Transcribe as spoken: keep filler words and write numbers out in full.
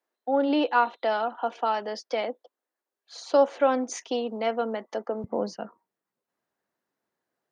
Only after her father's death, Sofronitsky never met the composer.